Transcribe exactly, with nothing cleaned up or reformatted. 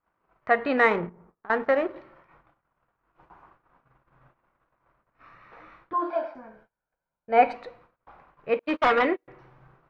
thirty-nine. Answer is two six one. Next, eighty-seven.